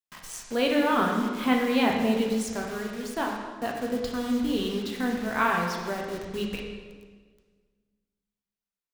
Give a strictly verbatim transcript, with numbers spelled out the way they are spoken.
Later on, Henriette made a discovery herself that for the time being turned her eyes red with weeping.